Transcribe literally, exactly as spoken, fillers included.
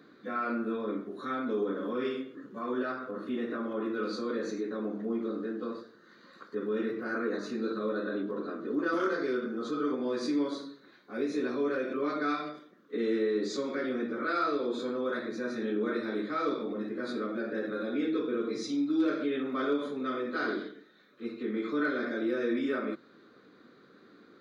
dando, empujando. Bueno, hoy, Paula, por fin estamos abriendo los sobres, así que estamos muy contentos de poder estar haciendo esta obra tan importante. Una obra que nosotros, como decimos, a veces las obras de cloaca eh, son caños enterrados o son obras que se hacen en lugares alejados, como en este caso la planta de tratamiento, pero que sin duda tienen un valor fundamental, que es que mejoran la calidad de vida.